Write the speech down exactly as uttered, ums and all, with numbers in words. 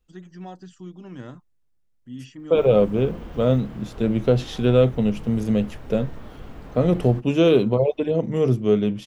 Önümüzdeki cumartesi uygunum ya. Bir işim yok. Süper abi. Ben işte birkaç kişiyle daha konuştum bizim ekipten. Kanka topluca bayağıdır yapmıyoruz böyle bir